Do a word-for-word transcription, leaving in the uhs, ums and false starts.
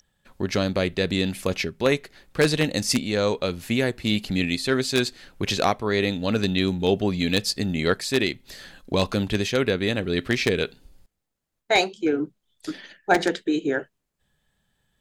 We're joined by Debian Fletcher Blake, President and C E O of V I P Community Services, which is operating one of the new mobile units in New York City. Welcome to the show, Debian. I really appreciate it. Thank you. Pleasure to be here.